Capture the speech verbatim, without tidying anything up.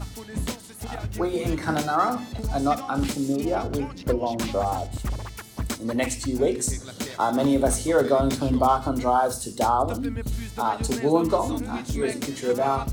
We in Kununurra are not unfamiliar with the long drive. In the next few weeks, uh, many of us here are going to embark on drives to Darwin, uh, to Wollongong. Uh, here is a picture of our